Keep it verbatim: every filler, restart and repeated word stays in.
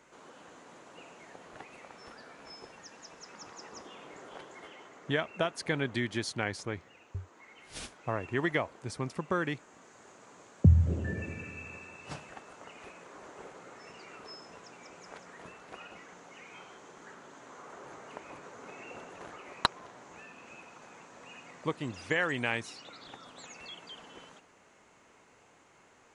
Yep, that's going to do just nicely. All right, here we go. This one's for birdie. Looking very nice.